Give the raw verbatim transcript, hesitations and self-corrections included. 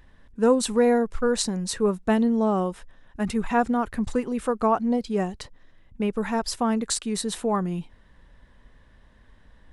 Those rare persons who have been in love, and who have not completely forgotten it yet, may perhaps find excuses for me.